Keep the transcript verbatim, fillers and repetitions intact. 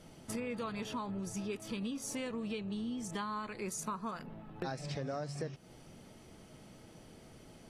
دانش آموزی تنیس روی میز در اصفهان از کلاس